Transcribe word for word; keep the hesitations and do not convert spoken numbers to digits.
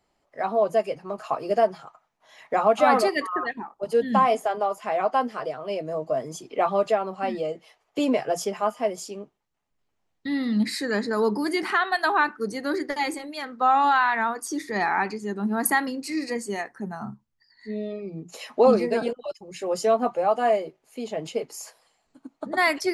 然后我再给他们烤一个蛋挞，然后这样、哦、这个特别好，我就带三道菜、嗯、然后蛋挞凉了也没有关系，然后这样的话也避免了其他菜的腥。嗯，是的，是的，我估计他们的话，估计都是带一些面包啊，然后汽水啊这些东西，或三明治这些可能。嗯，我有一个英国同事，我希望他不要带 fish and chips。那这